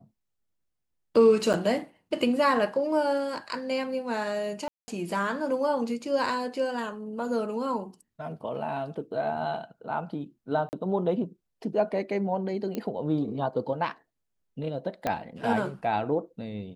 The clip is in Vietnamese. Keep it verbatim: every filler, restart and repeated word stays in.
Ừ, chuẩn đấy. Thế tính ra là cũng ờ, ăn nem nhưng mà chắc chỉ rán rồi đúng không? Chứ chưa à, chưa làm bao giờ đúng không? Đang có làm, thực ra làm thì làm từ cái môn đấy thì thực ra cái cái món đấy tôi nghĩ không có, vì nhà tôi có nạm nên là tất cả những cái như Ờ. cà rốt này